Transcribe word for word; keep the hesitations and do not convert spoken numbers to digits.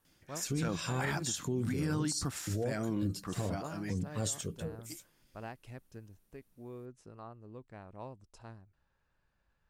Well, Three so I have this really profound, profound. I mean, AstroTurf. But I kept in the thick woods and on the lookout all the time.